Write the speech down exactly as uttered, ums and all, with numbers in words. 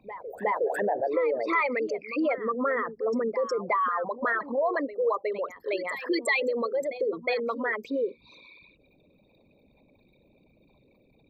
แบบแบบขนาดนั้นเลยใช่มันจะเครียดมากๆแล้วมันก็จะดาวมากๆเพราะว่ามันกลัวไปหมดอะไรเงี้ยคือใจนึงมันก็จะตื่นเต้นมากๆที่